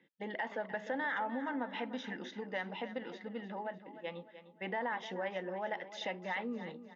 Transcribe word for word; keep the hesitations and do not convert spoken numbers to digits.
للأسف، بس أنا عمومًا ما باحبش الأسلوب ده، أنا باحب الأسلوب اللي هو ال يعني بدلع شوية، اللي هو لأ تشجعيني